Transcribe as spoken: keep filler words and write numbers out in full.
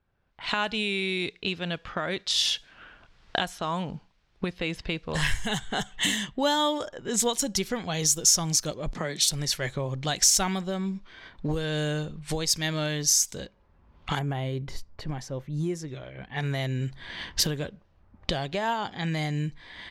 How do you even approach a song with these people? Well, there's lots of different ways that songs got approached on this record. Like, some of them were voice memos that I made to myself years ago and then sort of got dug out, and then